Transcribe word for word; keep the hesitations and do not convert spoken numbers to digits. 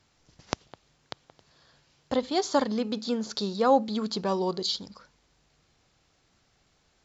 профессор лебединский я убью тебя лодочник